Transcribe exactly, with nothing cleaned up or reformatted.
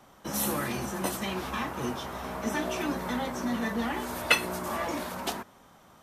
stories in the same package. Is that true with Emmet Nehader?